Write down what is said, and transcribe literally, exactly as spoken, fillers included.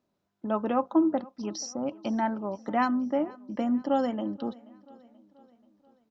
Logró convertirse en algo grande dentro de la industria.